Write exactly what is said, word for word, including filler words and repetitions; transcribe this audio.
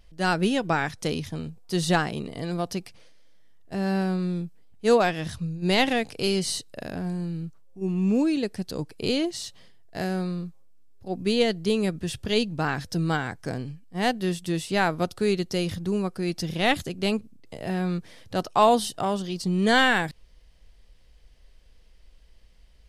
daar weerbaar tegen te zijn. En wat ik um, heel erg merk is um, hoe moeilijk het ook is. Um, probeer dingen bespreekbaar te maken. Hè? Dus, dus ja, wat kun je er tegen doen? Wat kun je terecht? Ik denk um, dat als, als er iets naar